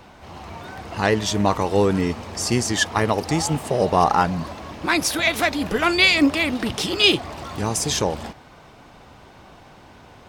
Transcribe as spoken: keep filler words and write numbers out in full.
Heilige Macaroni, sieh sich einer diesen Farbe an. Meinst du etwa die Blonde im gelben Bikini? Ja, sicher.